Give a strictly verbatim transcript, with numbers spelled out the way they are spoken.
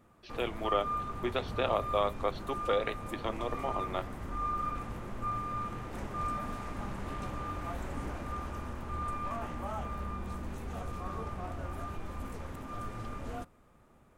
Teil mure, kuidas teada, kas tuperitis on normaalne?